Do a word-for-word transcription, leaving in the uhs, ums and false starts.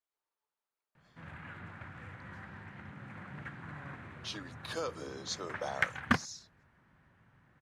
She recovers her balance.